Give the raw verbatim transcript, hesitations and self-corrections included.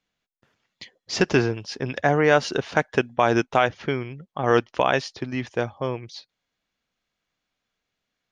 Citizens in areas affected by the typhoon are advised to leave their homes.